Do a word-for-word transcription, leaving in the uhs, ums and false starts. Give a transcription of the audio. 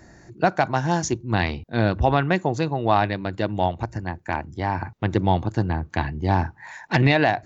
แล้วกลับมาห้าสิบใหม่เออพอมันไม่คงเส้นคงวาเนี่ยมันจะมองพัฒนาการยากมันจะมองพัฒนาการยากอันนี้แหละ